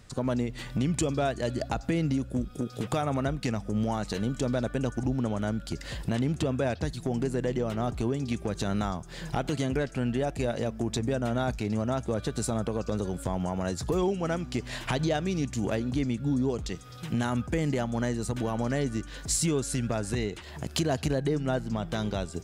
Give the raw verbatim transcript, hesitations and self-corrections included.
Kama ni, ni mtu ambaye apendi kukaa na mwanamke na kumwacha, ni mtu ambaye anapenda kudumu na mwanamke, na ni mtu ambaye hataki kuongeza idadi ya wanawake wengi kuachana nao. Hata ukiangalia trend yake ya, ya kutembea na wanawake ni wanawake wachache sana toka tuanze kumfahamu Harmonize. Kwa hiyo huyu mwanamke hajiamini tu aingie miguu yote na ampende Harmonize, sababu Harmonize sio Simba zee. Kila kila dem lazima atangaze.